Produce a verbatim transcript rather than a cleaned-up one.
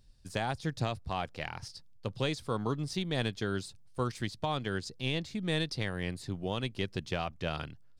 Disaster Tough Podcast, the place for emergency managers, first responders, and humanitarians who want to get the job done.